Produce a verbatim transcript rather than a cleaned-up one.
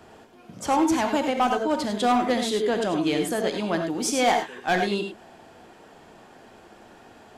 从彩绘背包的过程中，认识各种颜色的英文读写，而另一